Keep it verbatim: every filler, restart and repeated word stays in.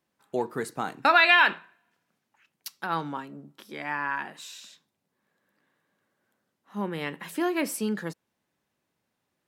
Or Chris Pine. Oh my god! Oh my gosh. Oh man, I feel like I've seen Chris